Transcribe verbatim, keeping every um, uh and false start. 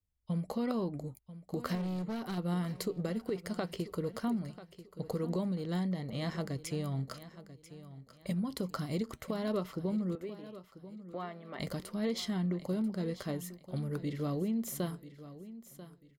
Omukoro ogu gukareeba abantu barikuhika akakiikiro kamwe okuruga omuri London ey'ahagati yonka. Emotoka erikutwara abafu b'omu rubiri bwanyima ekatwara eshanduuko y'omugabekazi omu rubiri rwa Windsor.